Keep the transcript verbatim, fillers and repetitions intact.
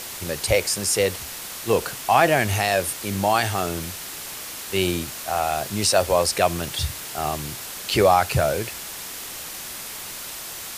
him a text and said, look, I don't have in my home the uh, New South Wales government um, Q R code.